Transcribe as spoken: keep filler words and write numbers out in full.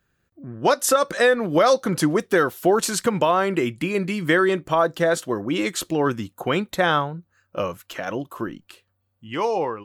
What's up and welcome to With Their Forces Combined, a D and D variant podcast where we explore the quaint town of Cattle Creek. You're